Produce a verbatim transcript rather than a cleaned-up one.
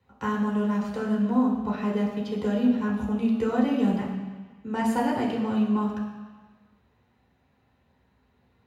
اعمال و رفتار ما با هدفی که داریم همخونی داره یا نه؟ مثلا اگه ما این ماه